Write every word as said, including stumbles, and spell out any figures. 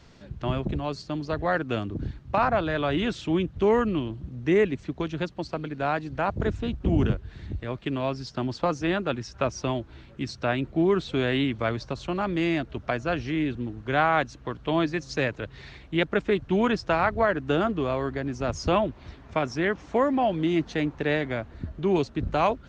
Então é o que nós estamos aguardando. Paralelo a isso, o entorno dele ficou de responsabilidade da prefeitura. É o que nós estamos fazendo, a licitação está em curso, e aí vai o estacionamento, paisagismo, grades, portões, etcétera. E a prefeitura está aguardando a organização fazer formalmente a entrega do hospital